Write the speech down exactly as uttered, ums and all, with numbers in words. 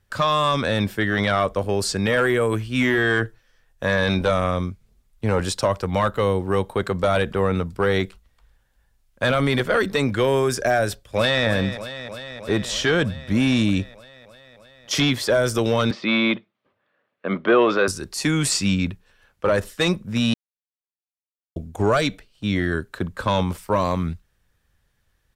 calm and figuring out the whole scenario here. And, um, you know, just talk to Marco real quick about it during the break. And, I mean, if everything goes as planned, it should be Chiefs as the one seed and Bills as the two seed. But I think the gripe here could come from